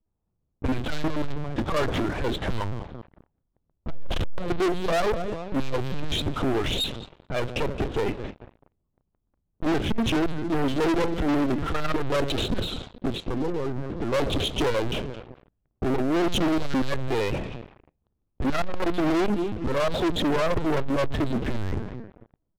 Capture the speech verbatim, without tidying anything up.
and the time of my departure has come. I have followed the route, and I have finished the course. I have kept the faith. In the future, there is laid up for me the crown of righteousness, which the Lord, the righteous judge, will award to me on that day. Not only to me, but also to all who have loved his appearing.